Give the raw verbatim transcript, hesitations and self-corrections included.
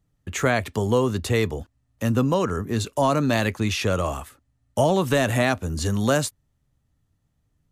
tracked below the table, and the motor is automatically shut off. All of that happens in less